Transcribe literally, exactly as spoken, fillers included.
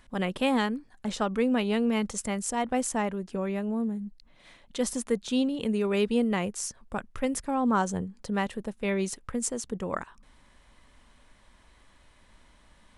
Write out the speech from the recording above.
When I can, I shall bring my young man to stand side by side with your young woman, just as the genie in the Arabian Nights brought Prince Caerlmazen to match with the fairies Princess Badoura.